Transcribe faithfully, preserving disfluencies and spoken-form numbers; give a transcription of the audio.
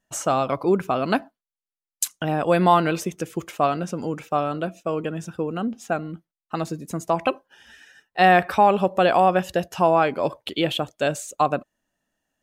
och ordförande. Och Emanuel sitter fortfarande som ordförande för organisationen. Sen, han har suttit sedan starten. Karl hoppade av efter ett tag och ersattes av en